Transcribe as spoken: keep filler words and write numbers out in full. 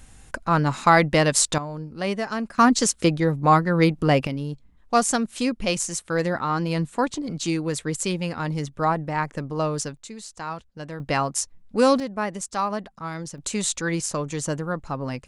On the hard bed of stone lay the unconscious figure of Marguerite Blakeney, while some few paces further on the unfortunate Jew was receiving on his broad back the blows of two stout leather belts, wielded by the stolid arms of two sturdy soldiers of the Republic.